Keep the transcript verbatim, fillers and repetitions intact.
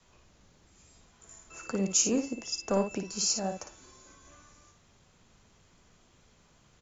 включи сто пятьдесят